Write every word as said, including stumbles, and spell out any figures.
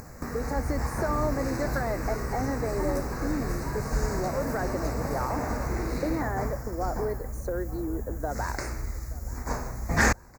We tested so many different and innovative themes to see what would resonate with y'all and what would serve you the best.